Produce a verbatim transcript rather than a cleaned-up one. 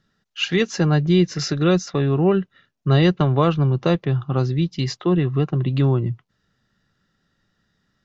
Швеция надеется сыграть свою роль на этом важном этапе развития истории в этом регионе.